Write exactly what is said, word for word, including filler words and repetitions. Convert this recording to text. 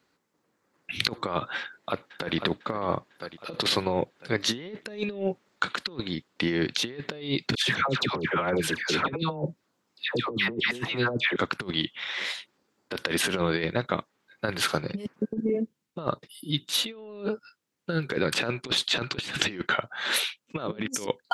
とかあったりとか、あとその自衛隊の格闘技っていう自衛隊都市格闘技があるんですけど、それのベースになってる格闘技だったりするので、なんかなんですかね、まあ一応なんかちゃんとしちゃんとしたというか、まあ割と